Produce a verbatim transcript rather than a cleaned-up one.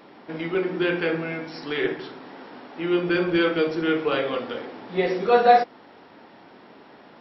And even if they are ten minutes late, even then they are considered flying on time. Yes, because that's